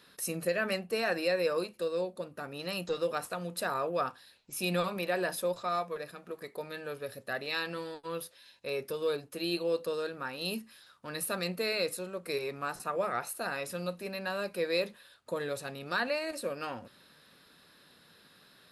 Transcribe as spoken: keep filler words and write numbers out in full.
Sinceramente, a día de hoy todo contamina y todo gasta mucha agua. Si no, mira la soja, por ejemplo, que comen los vegetarianos, eh, todo el trigo, todo el maíz. Honestamente, eso es lo que más agua gasta. Eso no tiene nada que ver con los animales o no.